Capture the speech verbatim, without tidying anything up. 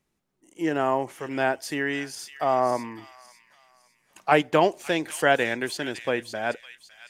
you know, from that series. Um, I don't think Fred Anderson has played bad